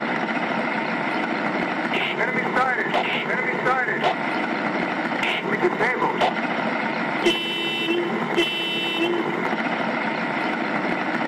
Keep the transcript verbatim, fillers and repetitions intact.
Enemy sighted! Enemy sighted! We disabled!